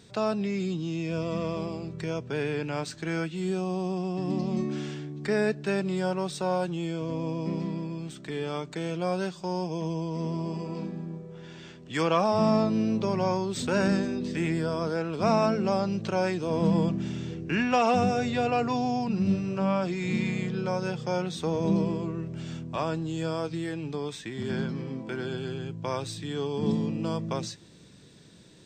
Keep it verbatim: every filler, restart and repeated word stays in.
Esta niña que apenas creo yo que tenía los años que aquel la dejó, llorando la ausencia del galán traidor, la halla la luna y la deja el sol, añadiendo siempre pasión a pasión.